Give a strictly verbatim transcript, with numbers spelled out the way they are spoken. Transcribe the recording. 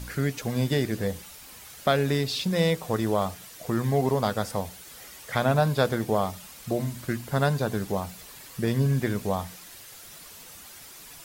그 종에게 이르되 빨리 시내의 거리와 골목으로 나가서 가난한 자들과 몸 불편한 자들과 맹인들과